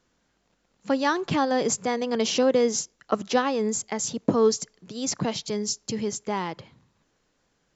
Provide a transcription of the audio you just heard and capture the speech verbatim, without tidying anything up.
For young Keller is standing on the shoulders of giants as he posed these questions to his dad.